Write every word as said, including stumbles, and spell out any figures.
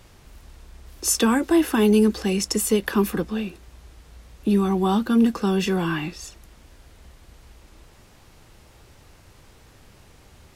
Start by finding a place to sit comfortably. You are welcome to close your eyes.